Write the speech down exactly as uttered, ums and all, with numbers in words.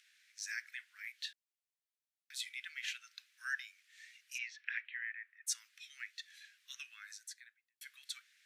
exactly right. Because you need to make sure that the wording is accurate and it's on point. Otherwise, it's going to be difficult to